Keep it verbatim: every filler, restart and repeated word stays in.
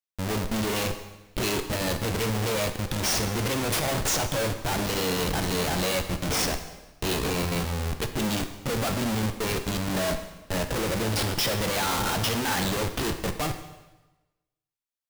vuol dire che eh, vedremo le equities, vedremo forza tolta alle, alle, alle equities e, e, e quindi probabilmente il, eh, quello che abbiamo succedere a, a gennaio, che per quanto